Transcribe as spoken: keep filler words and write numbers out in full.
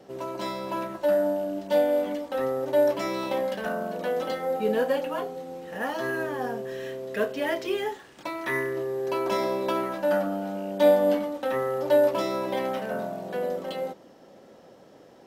You know that one? Ah, got the idea?